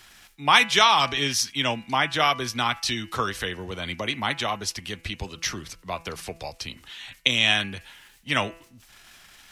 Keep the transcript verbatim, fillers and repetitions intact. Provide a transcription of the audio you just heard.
my job is, you know, my job is not to curry favor with anybody. My job is to give people the truth about their football team. And, you know,